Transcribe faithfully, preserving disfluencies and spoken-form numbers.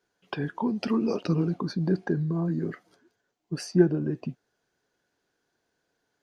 È controllata dalle cosiddette major, ossia dalle etichette.